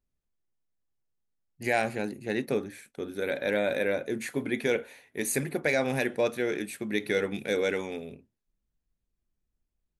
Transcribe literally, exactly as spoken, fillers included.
Já, já, já li todos, todos. Era, era, era, eu descobri que eu, era- eu- sempre que eu pegava um Harry Potter, eu, eu descobri que eu era, um- eu era um,